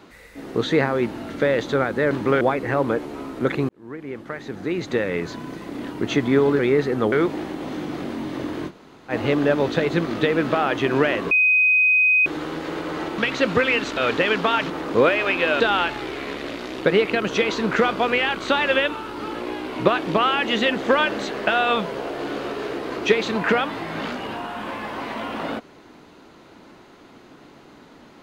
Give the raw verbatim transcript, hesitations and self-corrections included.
We'll see how he fares tonight. There in blue, white helmet, looking really impressive these days. Richard Ewell, there he is in the blue. And him, Neville Tatum, David Barge in red. Makes a brilliant start. Oh, David Barge, away we go. Start. But here comes Jason Crump on the outside of him. But Barge is in front of Jason Crump.